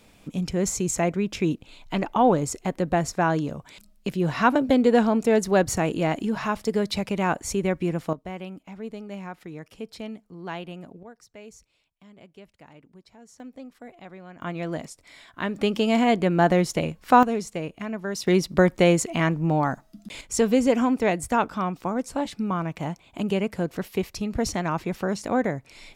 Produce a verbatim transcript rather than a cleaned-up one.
into a seaside retreat, and always at the best value. If you haven't been to the Home Threads website yet, you have to go check it out. See their beautiful bedding, everything they have for your kitchen, lighting, workspace, and a gift guide, which has something for everyone on your list. I'm thinking ahead to Mother's Day, Father's Day, anniversaries, birthdays, and more. So visit homethreads.com forward slash Monica and get a code for fifteen percent off your first order.